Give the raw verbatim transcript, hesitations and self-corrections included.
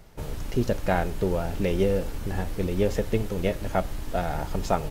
ที่จัดการตัวเลเยอร์นะฮะคือเลเยอร์เซตติ้งตรงนี้นะครับคำสั่ง